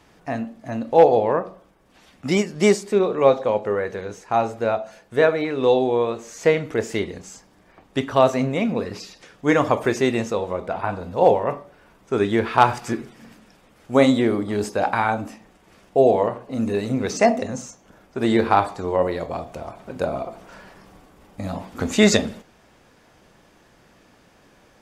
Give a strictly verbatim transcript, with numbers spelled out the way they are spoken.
and, and or these, these two logical operators has the very low same precedence, because in English we don't have precedence over the and and or, so that you have to, when you use the and or in the English sentence, so that you have to worry about the, the you know, confusion.